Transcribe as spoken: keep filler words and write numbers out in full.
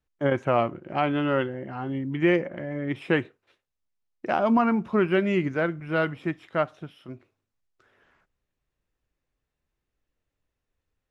Evet abi. Aynen öyle. Yani bir de e, şey ya umarım projen iyi gider. Güzel bir şey çıkartırsın.